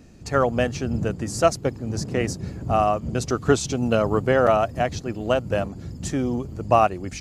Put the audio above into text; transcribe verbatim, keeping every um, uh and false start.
Terrell mentioned that the suspect in this case, uh, Mister Christian uh, Rivera, actually led them to the body. We've